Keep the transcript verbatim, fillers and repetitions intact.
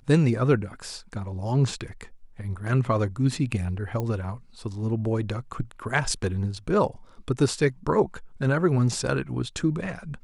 Then the other ducks got a long stick, and Grandfather Goosey Gander held it out so the little boy duck could grasp it in his bill. But the stick broke, and everyone said it was too bad.